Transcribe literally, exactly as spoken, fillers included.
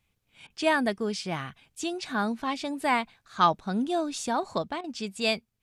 这样的故事啊，经常发生在好朋友、小伙伴之间，